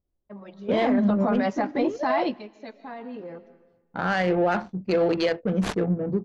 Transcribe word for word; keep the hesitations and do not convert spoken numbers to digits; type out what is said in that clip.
É muito É dinheiro, então comece muito a pensar aí, o dinheiro. que que você faria? Ah, eu acho que eu ia conhecer o mundo